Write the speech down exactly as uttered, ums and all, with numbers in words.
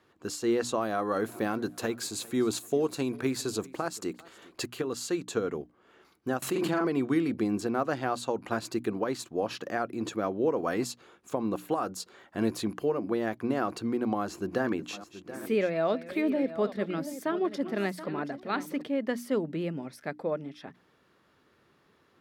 The C S I R O found it takes as few as fourteen pieces of plastic to kill a sea turtle. Now think how many wheelie bins and other household plastic and waste washed out into our waterways from the floods, and it's important we act now to minimize the damage. Ciro je otkrio da je potrebno samo četrnaest komada plastike da se ubije morska kornjača.